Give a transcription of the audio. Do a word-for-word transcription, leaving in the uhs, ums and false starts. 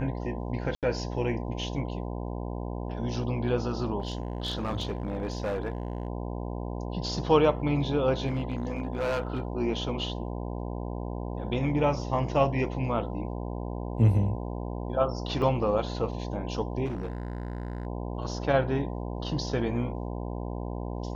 birkaç ay spora gitmiştim ki vücudum biraz hazır olsun, şınav çekmeye vesaire. Hiç spor yapmayınca acemi bir, bir hayal kırıklığı yaşamıştım. Ya benim biraz hantal bir yapım var diyeyim. Hı hı. Biraz kilom da var hafiften, çok değil de. Askerde kimse benim